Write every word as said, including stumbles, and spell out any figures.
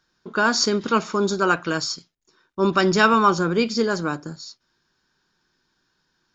Va tocar sempre al fons de la classe, on penjàvem els abrics i les bates.